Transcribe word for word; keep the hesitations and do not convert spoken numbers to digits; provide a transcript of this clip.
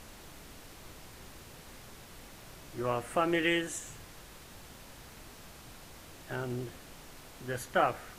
your families and the staff